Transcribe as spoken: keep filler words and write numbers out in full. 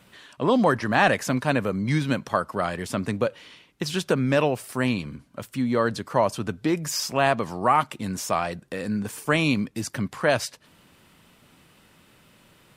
a little more dramatic, some kind of amusement park ride or something, but it's just a metal frame a few yards across with a big slab of rock inside, and the frame is compressed.